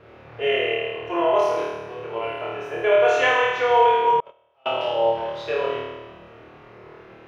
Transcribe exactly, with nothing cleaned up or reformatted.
えー、このまますぐ乗ってもらえる感じですね。で、私、あの一応、あのしており